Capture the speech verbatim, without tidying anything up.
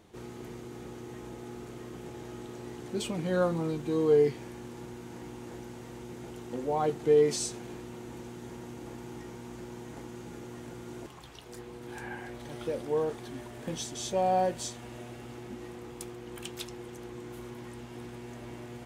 This one here, I'm going to do a, a wide base. Got that worked. Pinch the sides.